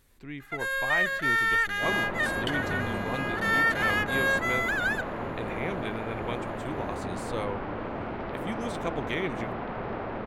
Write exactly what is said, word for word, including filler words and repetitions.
three, four, five teams with just one loss. Newington, New London, Newtown, E O Smith, and Hamden, and then a bunch with two losses. So if you lose a couple games, you